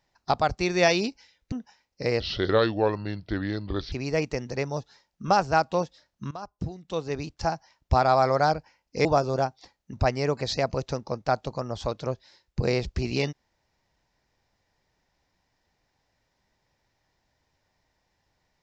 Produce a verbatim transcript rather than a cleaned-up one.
A partir de ahí eh, será igualmente bien recibida y tendremos más datos, más puntos de vista para valorar el jugador, compañero que se ha puesto en contacto con nosotros, pues pidiendo